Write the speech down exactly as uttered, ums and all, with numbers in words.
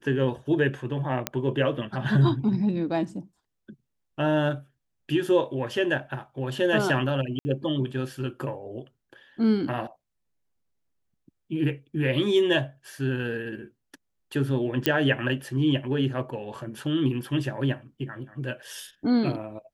这个湖北普通话不够标准哈。没关系。呃，比如说我现在啊，我现在嗯想到了一个动物，就是狗嗯啊。原原因呢是，就是我们家养了，曾经养过一条狗，很聪明，从小养养养的。嗯呃，